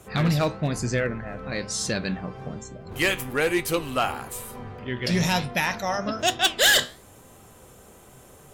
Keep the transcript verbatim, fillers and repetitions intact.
How many health points does Aridon have? I have seven health points left. Get ready to laugh. You're Do you have back armor?